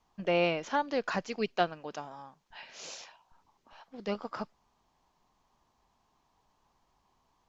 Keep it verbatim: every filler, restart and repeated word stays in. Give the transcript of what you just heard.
네, 사람들이 가지고 있다는 거잖아. 어, 내가 각,